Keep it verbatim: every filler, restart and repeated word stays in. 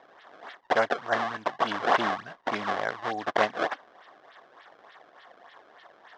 Judge Raymond G. Thiem, Junior ruled against